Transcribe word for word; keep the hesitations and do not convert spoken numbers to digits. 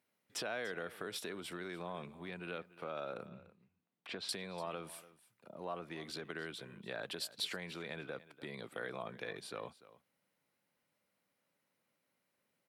Tired. Our first day was really long. We ended up uh, just seeing a lot of a lot of the exhibitors, and yeah, it just strangely ended up being a very long day. So